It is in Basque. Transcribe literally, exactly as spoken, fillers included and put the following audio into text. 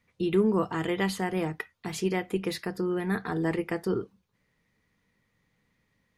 Irungo Harrera Sareak hasieratik eskatu duena aldarrikatu du.